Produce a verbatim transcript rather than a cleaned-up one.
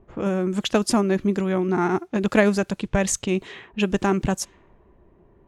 wykształconych migrują na, do krajów Zatoki Perskiej, żeby tam pracować.